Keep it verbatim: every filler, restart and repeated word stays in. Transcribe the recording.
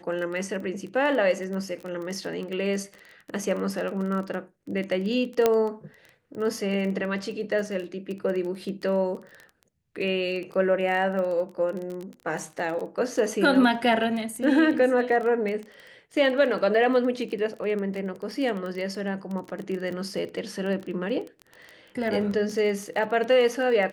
con la maestra principal, a veces, no sé, con la maestra de inglés hacíamos algún otro detallito, no sé, entre más chiquitas el típico dibujito eh, coloreado con pasta o cosas así, Con ¿no? macarrones, sí, Con sí. macarrones. Sí, bueno, cuando éramos muy chiquitas, obviamente no cosíamos, ya eso era como a partir de, no sé, tercero de primaria. Claro. Entonces, aparte de eso, había